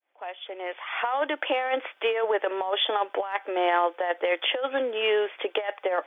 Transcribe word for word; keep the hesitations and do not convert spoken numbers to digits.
question is, how do parents deal with emotional blackmail that their children use to get their